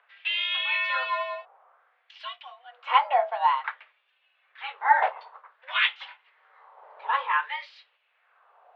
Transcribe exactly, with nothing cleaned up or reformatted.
Where's your supple and tender for that? Hey, Bird. What? Can I have this?